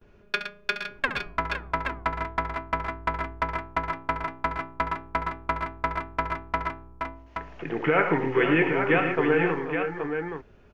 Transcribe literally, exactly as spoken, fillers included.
Et donc là, comme vous voyez, on garde quand même, on garde quand même